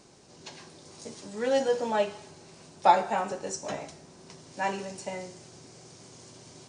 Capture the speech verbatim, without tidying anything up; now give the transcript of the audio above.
It's really looking like five pounds at this point. Not even ten.